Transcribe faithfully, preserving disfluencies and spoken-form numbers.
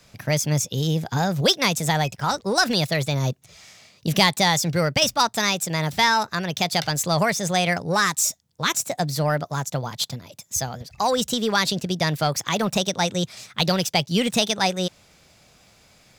Christmas Eve of weeknights, as I like to call it. Love me a Thursday night. You've got uh, some Brewer baseball tonight, some N F L. I'm going to catch up on slow horses later. Lots, lots to absorb, lots to watch tonight. So there's always T V watching to be done, folks. I don't take it lightly. I don't expect you to take it lightly.